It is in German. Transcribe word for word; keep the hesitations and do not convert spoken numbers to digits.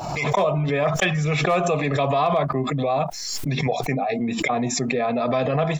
geworden wäre, weil ich so stolz auf den Rhabarberkuchen war. Und ich mochte ihn eigentlich gar nicht so gerne. Aber dann habe ich